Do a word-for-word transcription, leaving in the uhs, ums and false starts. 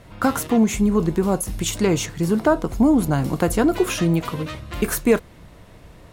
Как с помощью него добиваться впечатляющих результатов, мы узнаем у Татьяны Кувшинниковой, эксперта